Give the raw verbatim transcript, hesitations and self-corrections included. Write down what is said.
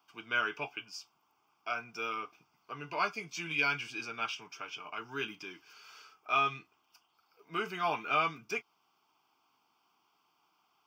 with Mary Poppins. And, uh, I mean, but I think Julie Andrews is a national treasure. I really do. Um, moving on. Um, Dick